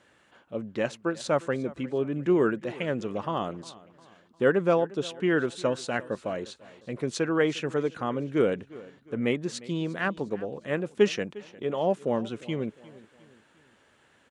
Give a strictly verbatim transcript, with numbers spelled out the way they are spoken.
of desperate suffering the people had endured at the hands of the Hans. There developed a spirit of self-sacrifice and consideration for the common good that made the scheme applicable and efficient in all forms of human